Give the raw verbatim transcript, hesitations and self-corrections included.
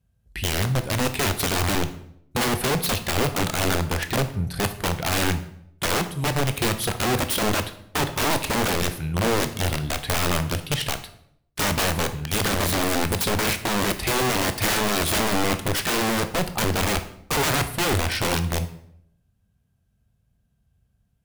Pierre mit einer Kerze daheim. Man fällt sich dann an einen bestimmten Treffpunkt ein. Dort wurde die Kerze angezündet und alle Kinder liefen nur mit ihren Laternen durch die Stadt. Dabei wurden Lieder gesungen, wie zum Beispiel Laterne, Laterne, Sonne, Sterne und andere, aber vorher schon ging.